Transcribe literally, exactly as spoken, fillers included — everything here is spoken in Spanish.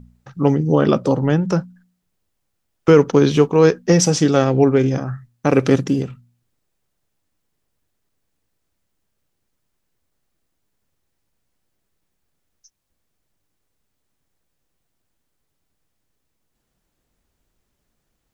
lo mismo de la tormenta, pero pues yo creo que esa sí la volvería a repetir.